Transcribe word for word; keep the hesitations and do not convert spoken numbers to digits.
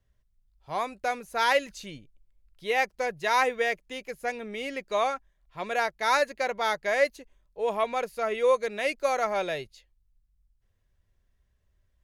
हम तमसायल छी किएक तँ जाहि व्यक्तिक सङ्ग मिलि कऽ हमरा काज करबाक अछि ओ हमर सहयोग नहि कऽ रहल अछि।